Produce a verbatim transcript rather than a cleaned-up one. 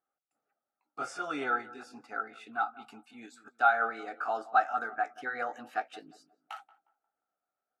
Bacillary dysentery should not be confused with diarrhea caused by other bacterial infections.